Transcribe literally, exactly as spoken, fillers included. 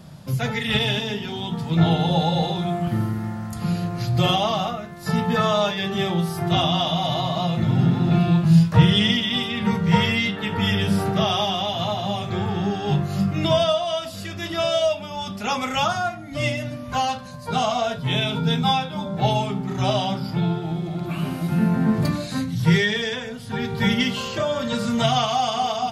Согреют вновь, ждать тебя я не устану и любить не перестану. Ночью, днем и утром ранним так с надеждой на любовь брожу. Если ты еще не знаешь,